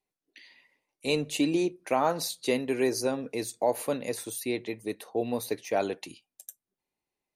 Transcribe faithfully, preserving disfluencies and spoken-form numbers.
In Chile, transgenderism is often associated with homosexuality.